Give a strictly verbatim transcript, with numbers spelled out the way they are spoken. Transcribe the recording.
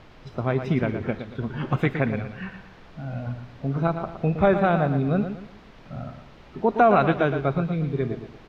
화이팅이라니까 좀 어색하네요. 어, 공팔사 하나님은 어, 꽃다운 아들딸들과 선생님들의